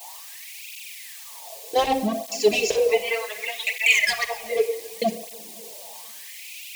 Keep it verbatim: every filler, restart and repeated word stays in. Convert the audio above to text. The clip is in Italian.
Non ho visto di vedere una